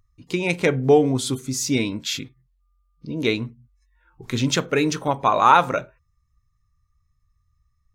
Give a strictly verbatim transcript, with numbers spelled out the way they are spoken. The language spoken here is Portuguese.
E quem é que é bom o suficiente? Ninguém. O que a gente aprende com a palavra